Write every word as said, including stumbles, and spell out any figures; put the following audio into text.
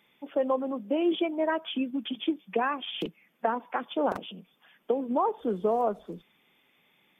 um fenômeno degenerativo de desgaste das cartilagens. Então, os nossos ossos,